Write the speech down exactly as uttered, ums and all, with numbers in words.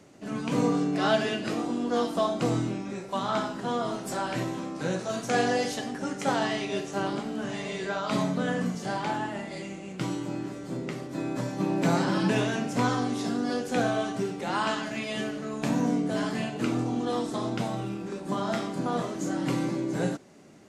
การเรียนรู้เราฟังบนคือความเข้าใจเธอเข้าใจและฉันเข้าใจก็ทำให้เรามั่นใจการเดินทางฉันและเธอคือการเรียนรู้การเรียนรู้เราสองคนคือความเข้าใจ